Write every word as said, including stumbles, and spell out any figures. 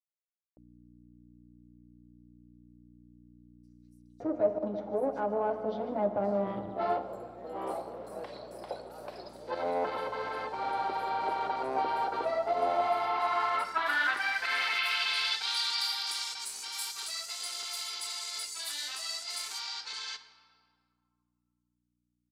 Tú pesničku a volá sa Žehnaj Pane.